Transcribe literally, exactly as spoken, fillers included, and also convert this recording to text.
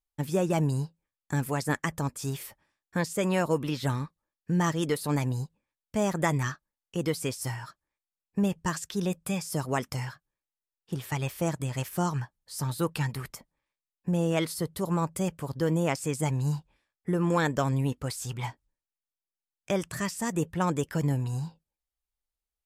Un vieil ami, un voisin attentif, un seigneur obligeant, mari de son ami, père d'Anna et de ses sœurs. Mais parce qu'il était Sir Walter. Il fallait faire des réformes, sans aucun doute. Mais elle se tourmentait pour donner à ses amis le moins d'ennuis possible. Elle traça des plans d'économie.